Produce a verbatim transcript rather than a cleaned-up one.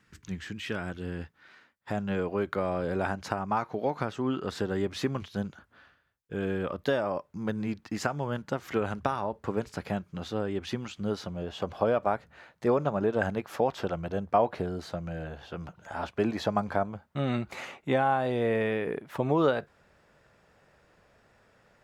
synes jeg, at øh, han øh, rykker, eller han tager Marco Rojas ud og sætter Jeppe Simonsen ind. Øh, og der, men i, i samme moment, der flytter han bare op på venstrekanten, og så Jeppe Simonsen ned som, øh, som højre bak. Det undrer mig lidt, at han ikke fortsætter med den bagkæde, som, øh, som har spillet i så mange kampe. Mm. Jeg øh, formoder, at